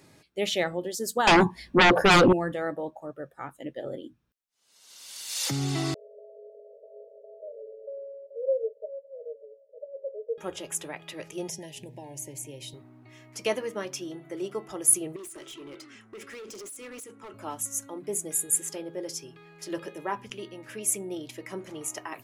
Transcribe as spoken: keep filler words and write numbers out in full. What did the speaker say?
their shareholders as well, will create more durable corporate profitability. Projects Director at the International Bar Association. Together with my team, the Legal Policy and Research Unit, we've created a series of podcasts on business and sustainability to look at the rapidly increasing need for companies to act